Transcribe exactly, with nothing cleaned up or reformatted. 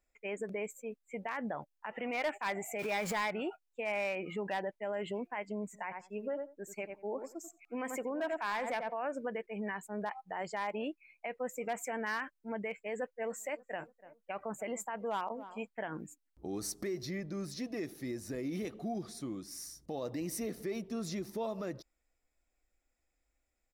desse cidadão. A primeira fase seria a jari, que é julgada pela junta administrativa dos recursos. E uma segunda fase, após uma determinação da, da jari, é possível acionar uma defesa pelo CETRAN, que é o Conselho Estadual de Trânsito. Os pedidos de defesa e recursos podem ser feitos de forma